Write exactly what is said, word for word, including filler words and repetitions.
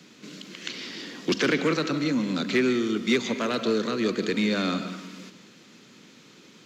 ¿Usted recuerda también aquel viejo aparato de radio que tenía